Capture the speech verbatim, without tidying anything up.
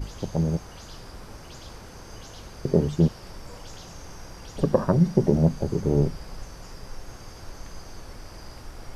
固めにちょっと欲しい。ちょっと話してて思ったけど、